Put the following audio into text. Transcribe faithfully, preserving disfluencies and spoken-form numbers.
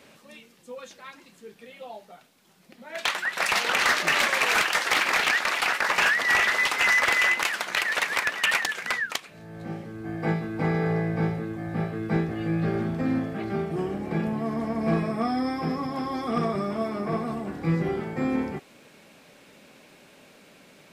Zuständig für Grilladen.